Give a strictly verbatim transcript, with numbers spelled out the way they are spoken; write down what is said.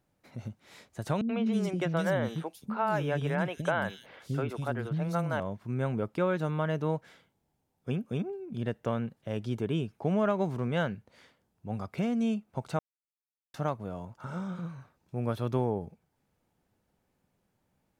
자, 정미진님께서는 조카 이야기를 하니까 저희 조카들도 생각나요. 분명 몇 개월 전만 해도 윙? 윙? 이랬던 애기들이 고모라고 부르면 뭔가 괜히 벅차더라고요. 뭔가 저도